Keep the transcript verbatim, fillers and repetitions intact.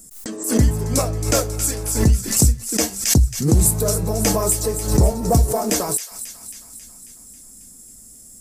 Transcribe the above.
Mister Bombastic, bomba fantastic.